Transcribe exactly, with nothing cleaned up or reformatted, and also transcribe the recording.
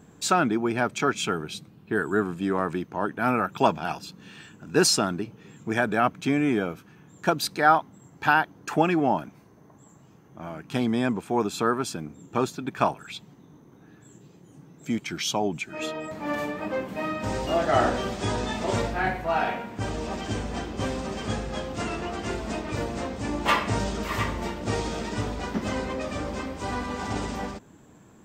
Sunday we have church service here at Riverview R V Park down at our clubhouse. This Sunday we had the opportunity of Cub Scout Pack twenty-one uh, came in before the service and posted the colors. Future soldiers. Color guard. Pack flag.